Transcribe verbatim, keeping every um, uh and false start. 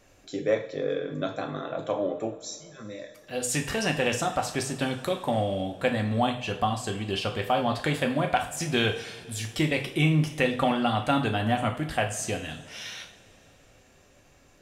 Québec euh, notamment, à Toronto aussi. Là, mais... euh, c'est très intéressant parce que c'est un cas qu'on connaît moins, je pense, celui de Shopify, ou en tout cas, il fait moins partie de, du Québec Incorporé tel qu'on l'entend de manière un peu traditionnelle.